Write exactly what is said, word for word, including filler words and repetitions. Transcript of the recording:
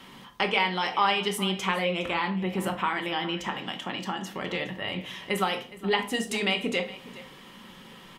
Again, like, I just need telling again, because apparently I need telling like twenty times before I do anything, is like, letters do make a difference.